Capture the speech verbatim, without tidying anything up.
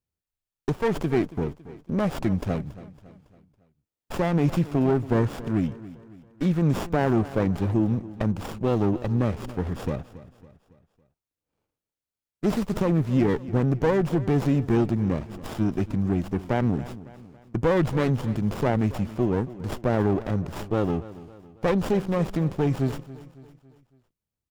The first of April, nesting time. Psalm eighty-four, verse three. Even the sparrow finds a home, and the swallow a nest for herself. This is the time of year when the birds are busy building nests so that they can raise their families. The birds mentioned in Psalm eighty-four, the sparrow and the swallow, find safe nesting places